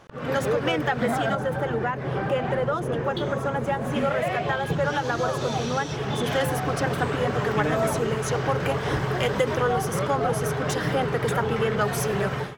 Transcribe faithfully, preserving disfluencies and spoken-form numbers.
Nos comentan vecinos de este lugar que entre dos y cuatro personas ya han sido rescatadas, pero las labores continúan. Si ustedes escuchan, están pidiendo que guardemos silencio porque eh, dentro de los escombros se escucha gente que está pidiendo auxilio.